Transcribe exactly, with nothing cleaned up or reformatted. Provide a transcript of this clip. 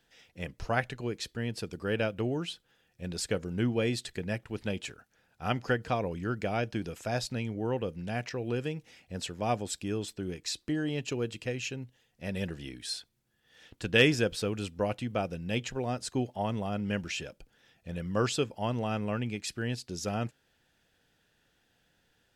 and practical experience of the great outdoors and discover new ways to connect with nature. I'm Craig Cottle, your guide through the fascinating world of natural living and survival skills through experiential education and interviews. Today's episode is brought to you by the Nature Reliance School Online Membership, an immersive online learning experience designed